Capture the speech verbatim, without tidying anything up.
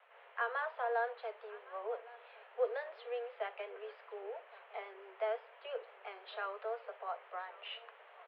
Amasalam Chetty Road, Woodlands Ring Secondary School, and Desk Tubes and Shelter Support Branch.